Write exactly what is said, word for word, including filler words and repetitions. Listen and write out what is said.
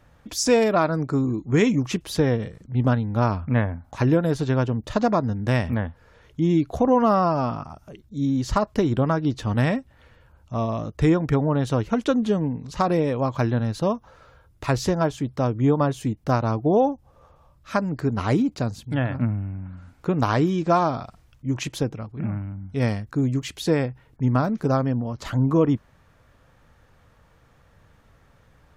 세라는 그 왜 육십 세 미만인가 네. 관련해서 제가 좀 찾아봤는데 네. 이 코로나 이 사태 일어나기 전에 어, 대형 병원에서 혈전증 사례와 관련해서 발생할 수 있다, 위험할 수 있다라고 한 그 나이 있지 않습니까? 네. 음. 그 나이가 육십 세더라고요. 음. 예, 그 육십 세 미만, 그 다음에 뭐 장거리